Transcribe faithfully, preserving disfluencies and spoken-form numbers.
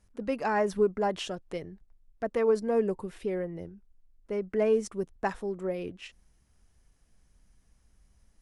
The big eyes were bloodshot then, but there was no look of fear in them. They blazed with baffled rage.